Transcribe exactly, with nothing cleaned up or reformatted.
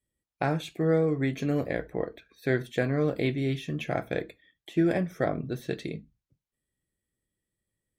Asheboro Regional Airport serves general aviation traffic to and from the city.